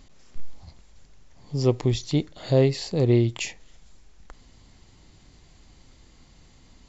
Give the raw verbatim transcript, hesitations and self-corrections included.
запусти айс рейч